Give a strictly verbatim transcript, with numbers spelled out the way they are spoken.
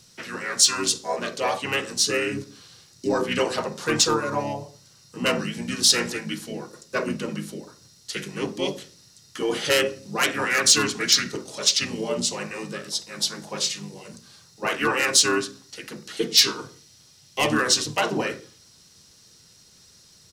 your answers on that document and save. Or if you don't have a printer at all, remember, you can do the same thing before that we've done before. Take a notebook, go ahead, write your answers. Make sure you put question one so I know that it's answering question one. Write your answers, take a picture of your answers. And by the way,